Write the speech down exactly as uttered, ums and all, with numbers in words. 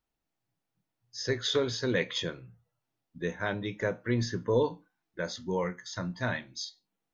Sexual selection: The handicap principle does work sometimes.